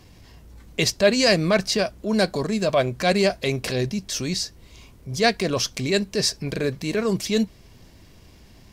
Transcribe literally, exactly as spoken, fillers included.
estaría en marcha una corrida bancaria en Credit Suisse, ya que los clientes retiraron cientos